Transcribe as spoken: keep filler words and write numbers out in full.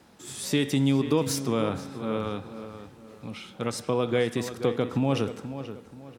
Все эти неудобства, э, располагайтесь кто как может.